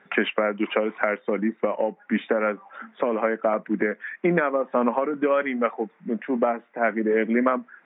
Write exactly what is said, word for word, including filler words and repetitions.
کشور دچار ترسالیف و آب بیشتر از سالهای قبل بوده. این نوسان‌ها رو داریم و خب تو بحث تغییر اقلیم هم